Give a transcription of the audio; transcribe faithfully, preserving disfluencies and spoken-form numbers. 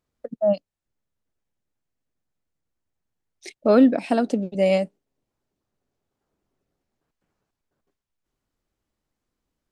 بقول بقى حلاوة البدايات.